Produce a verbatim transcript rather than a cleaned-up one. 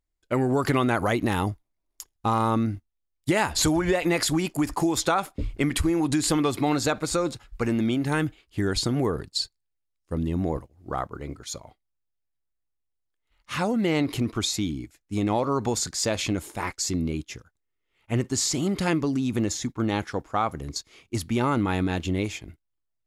and we're working on that right now. Um, yeah, so we'll be back next week with cool stuff. In between, we'll do some of those bonus episodes. But in the meantime, here are some words from the immortal Robert Ingersoll. How a man can perceive the inalterable succession of facts in nature and at the same time believe in a supernatural providence is beyond my imagination.